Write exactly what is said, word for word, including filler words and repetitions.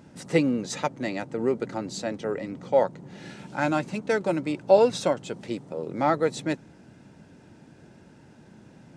things happening at the Rubicon Centre in Cork. And I think there are going to be all sorts of people. Margaret Smith